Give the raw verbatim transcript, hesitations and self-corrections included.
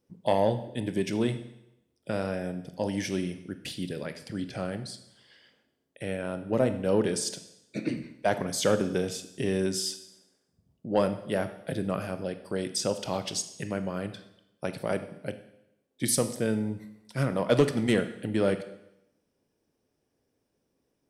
all individually, and I'll usually repeat it like three times. And what I noticed back when I started this is, one, yeah, I did not have like great self-talk just in my mind. Like if I'd, I'd do something, I don't know, I'd look in the mirror and be like,